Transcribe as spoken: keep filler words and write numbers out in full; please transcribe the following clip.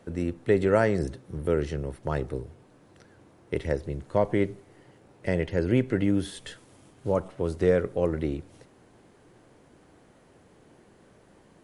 the plagiarized version of Bible. It has been copied and it has reproduced what was there already